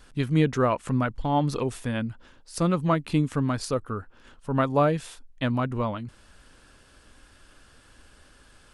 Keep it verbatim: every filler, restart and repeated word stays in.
Give me a draught from thy palms, O Finn, son of my king, for my succor, for my life and my dwelling.